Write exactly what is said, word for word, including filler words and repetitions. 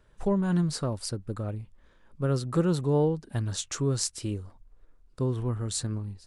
"Poor man himself," said Bagari, "but as good as gold and as true as steel." Those were her similes.